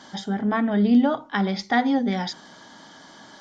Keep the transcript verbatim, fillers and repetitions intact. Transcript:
a su hermano Lilo al estadio de Ascot.